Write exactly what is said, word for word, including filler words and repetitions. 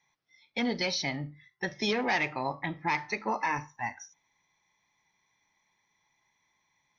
In addition, the theoretical and practical aspects